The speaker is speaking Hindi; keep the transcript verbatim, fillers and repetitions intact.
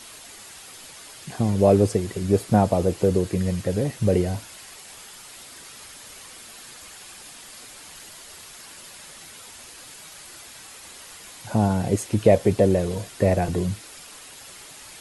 हाँ वॉल्वो सही थी, जिसमें आप आ सकते हो दो तीन घंटे पे, बढ़िया। हाँ इसकी कैपिटल है वो, देहरादून।